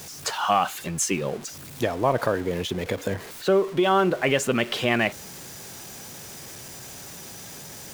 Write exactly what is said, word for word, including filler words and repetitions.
tough and sealed. Yeah, a lot of card advantage to make up there. So beyond, I guess, the mechanic